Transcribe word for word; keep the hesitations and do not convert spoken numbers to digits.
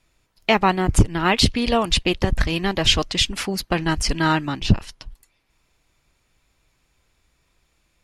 Er war Nationalspieler und später Trainer der schottischen Fußballnationalmannschaft.